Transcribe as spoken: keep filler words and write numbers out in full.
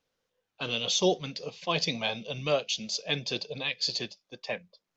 And an assortment of fighting men and merchants entered and exited the tent.